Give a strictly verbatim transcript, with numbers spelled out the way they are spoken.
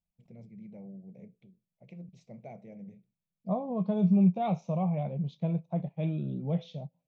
شفت ناس جديدة ولعبت، أكيد استمتعت يعني بيها. اه كانت ممتعة الصراحة، يعني مش كانت حاجة حلوة وحشة.